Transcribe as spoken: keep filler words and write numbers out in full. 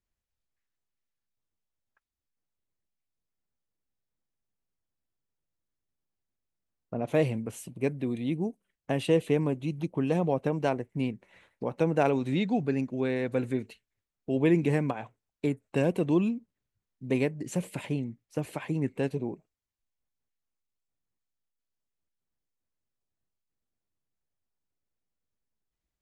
ما انا فاهم، بس بجد رودريجو، انا شايف ريال مدريد دي كلها معتمده على اتنين، معتمده على رودريجو وبيلينج وفالفيردي وبيلينجهام معاهم. التلاته دول بجد سفاحين سفاحين التلاته دول.